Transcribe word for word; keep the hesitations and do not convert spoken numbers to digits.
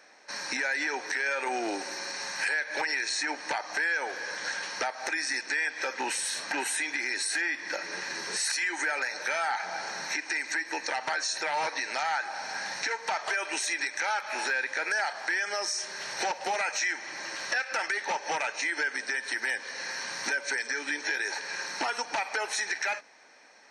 E aí eu quero reconhecer o papel da presidenta do, do Sindireceita, Silvia Alencar, que tem feito um trabalho extraordinário, que o papel dos sindicatos, Érica, não é apenas corporativo, é também corporativo, evidentemente, defender os interesses, mas o papel do sindicato